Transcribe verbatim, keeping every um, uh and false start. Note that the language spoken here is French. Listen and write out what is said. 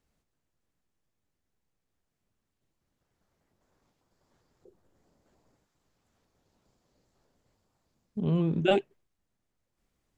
Hmm, d'ac-